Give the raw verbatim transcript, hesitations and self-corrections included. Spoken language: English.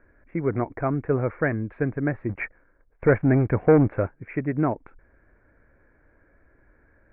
She would not come till her friend sent a message threatening to haunt her if she did not.